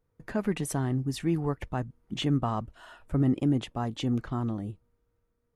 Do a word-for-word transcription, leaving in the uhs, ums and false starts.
The cover design was reworked by Jim Bob from an image by Jim Connolly.